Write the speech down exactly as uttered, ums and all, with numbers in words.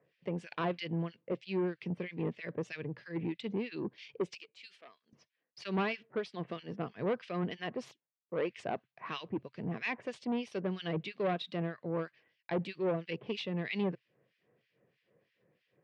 things that I've did, and when, if you're considering being a therapist, I would encourage you to do, is to get two phones. So my personal phone is not my work phone, and that just breaks up how people can have access to me. So then when I do go out to dinner or I do go on vacation or any of the